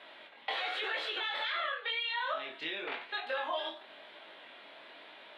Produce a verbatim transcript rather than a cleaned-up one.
She wish she got that on video. I do. The whole